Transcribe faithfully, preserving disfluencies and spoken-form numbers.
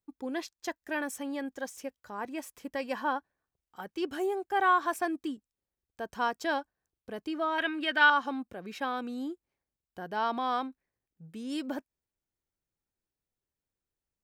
पुनश्चक्रणसंयन्त्रस्य कार्यस्थितयः अतिभयङ्कराः सन्ति, तथा च प्रतिवारं यदा अहं प्रविशामि तदा मां बीभत्सम्।